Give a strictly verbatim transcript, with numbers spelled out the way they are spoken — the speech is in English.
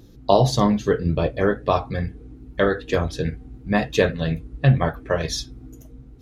All songs written by Eric Bachmann, Eric Johnson, Matt Gentling, and Mark Price.